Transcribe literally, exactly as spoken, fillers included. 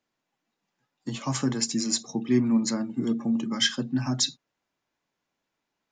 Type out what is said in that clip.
Ich hoffe, dass dieses Problem nun seinen Höhepunkt überschritten hat.